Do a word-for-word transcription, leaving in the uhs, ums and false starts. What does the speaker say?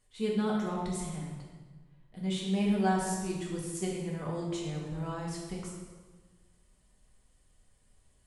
She had not dropped his hand, and as she made her last speech was sitting in her old chair with her eyes fixed